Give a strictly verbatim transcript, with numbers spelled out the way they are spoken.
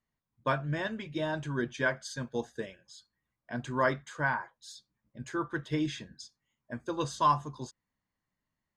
But men began to reject simple things, and to write tracts, interpretations, and philosophical